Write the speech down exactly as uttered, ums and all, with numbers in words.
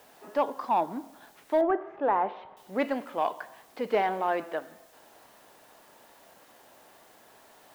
dot com forward slash rhythm clock to download them.